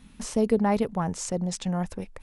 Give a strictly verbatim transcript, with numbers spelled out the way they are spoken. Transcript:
"Say good night at once," said Mister Northwick.